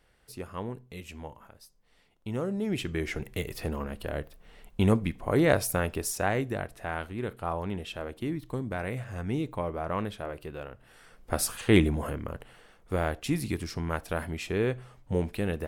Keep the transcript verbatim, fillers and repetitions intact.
یا همون اجماع هست. اینا رو نمیشه بهشون اعتنا نکرد. اینا بیپایی هستن که سعی در تغییر قوانین شبکه بیت کوین برای همه کاربران شبکه دارن. پس خیلی مهمن و چیزی که توشون مطرح میشه ممکنه